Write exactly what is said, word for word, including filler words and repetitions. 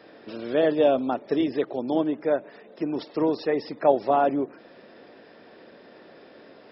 velha matriz econômica que nos trouxe a esse calvário